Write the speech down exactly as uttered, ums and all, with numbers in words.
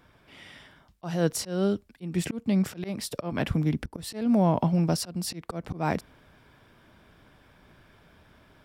og havde taget en beslutning for længst om, at hun ville begå selvmord, og hun var sådan set godt på vej.